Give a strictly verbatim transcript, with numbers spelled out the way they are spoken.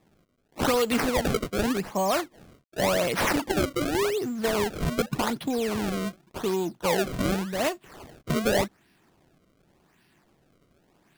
So this is what I was doing before. Uh, secretly, they plan to, to go from there to the